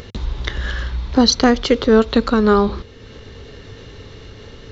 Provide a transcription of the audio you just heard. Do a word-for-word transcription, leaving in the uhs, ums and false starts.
поставь четвертый канал